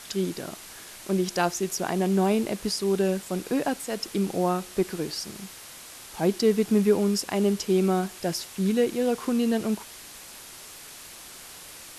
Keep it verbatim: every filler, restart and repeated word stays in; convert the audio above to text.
Frieder und ich darf Sie zu einer neuen Episode von Ö A Z im Ohr begrüßen. Heute widmen wir uns einem Thema, das viele Ihrer Kundinnen und